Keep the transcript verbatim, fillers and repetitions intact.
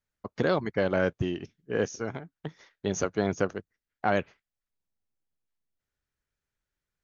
No creo, Micaela, de ti. Eso. Piensa, piensa. pi- A ver,